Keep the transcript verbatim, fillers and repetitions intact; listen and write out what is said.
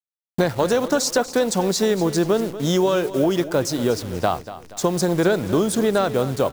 네, 어제부터 시작된 정시 모집은 이월 오일까지 이어집니다. 수험생들은 논술이나 면접,